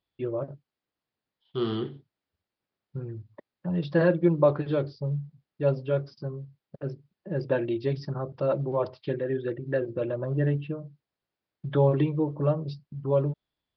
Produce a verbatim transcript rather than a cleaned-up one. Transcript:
var. Hı. Hmm. Yani işte her gün bakacaksın, yazacaksın, ez- ezberleyeceksin. Hatta bu artikelleri özellikle ezberlemen gerekiyor. Duolingo kullan, işte Duolingo